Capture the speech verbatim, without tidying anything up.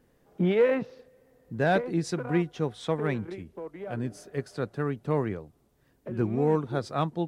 That is a breach of sovereignty, and it's extraterritorial. The world has ample